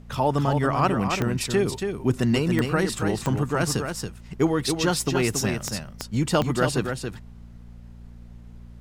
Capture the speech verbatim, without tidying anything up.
Call them Call on your them auto, on your insurance, auto insurance too, too with the Name, with the Your, name price your Price tool from Progressive. Progressive. It works, it works just, the, just way it the way it sounds. You tell, you Progressive, tell Progressive,